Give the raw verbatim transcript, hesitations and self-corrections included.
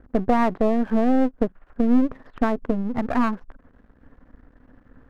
The badger heard the flint striking and asked,